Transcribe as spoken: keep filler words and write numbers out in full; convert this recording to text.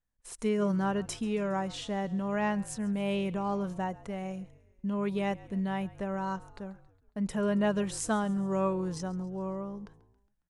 Still not a tear I shed, nor answer made all of that day, nor yet the night thereafter, until another sun rose on the world.